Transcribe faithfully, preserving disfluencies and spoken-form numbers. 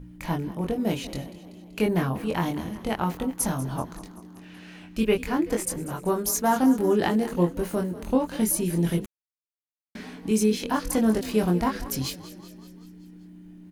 kann oder möchte, genau wie einer, der auf dem Zaun hockt. Die bekanntesten Mugwumps waren wohl eine Gruppe von progressiven Republikanern, die sich achtzehnhundertvierundachtzig